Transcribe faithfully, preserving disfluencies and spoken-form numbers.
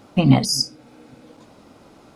happiness